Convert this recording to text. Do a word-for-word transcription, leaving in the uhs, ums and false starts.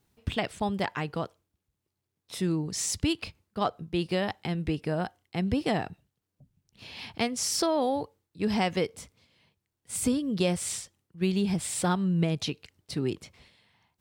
platform that I got to speak got bigger and bigger and bigger. And so you have it. Saying yes really has some magic to it.